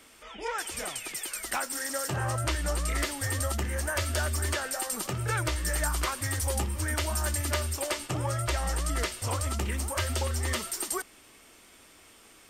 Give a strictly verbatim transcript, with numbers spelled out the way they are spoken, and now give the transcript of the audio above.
Watch out! That we no laugh, we no kill, we no play, neither bring along. Then we lay a huggy, but we want in a sound boy can't hear. So him king for him but him.